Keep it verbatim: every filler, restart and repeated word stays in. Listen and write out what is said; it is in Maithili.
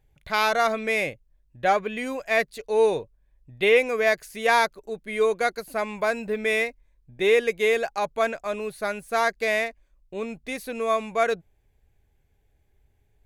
अठारहमे डब्ल्यूएचओ डेङ्गवैक्सियाक उपयोगक सम्बन्धमे देल गेल अपन अनुशंसाकेँ उनतीस नवम्बर